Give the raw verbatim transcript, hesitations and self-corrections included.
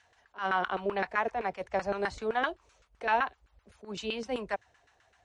amb una carta, en aquest cas nacional, que fugís d'intervenir